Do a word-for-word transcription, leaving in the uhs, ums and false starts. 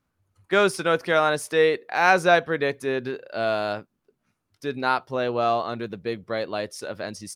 goes to North Carolina State. As I predicted, uh, did not play well under the big bright lights of N C